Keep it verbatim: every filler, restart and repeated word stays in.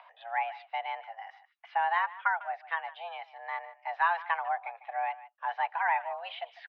race fit into this. So that part was kind of genius. And then as I was kind of working through it, I was like, all right, well, we should